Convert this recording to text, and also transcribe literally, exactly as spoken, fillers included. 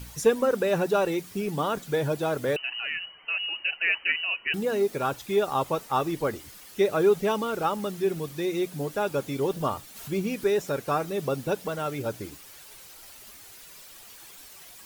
December બે હજાર એકથી માર્ચ બે હજાર બે અન્ય એક રાજકીય આફત આવી પડી કે અયોધ્યામાં રામ મંદિર મુદ્દે એક મોટા ગતિરોધમાં વિહિપે સરકારને બંધક બનાવી હતી.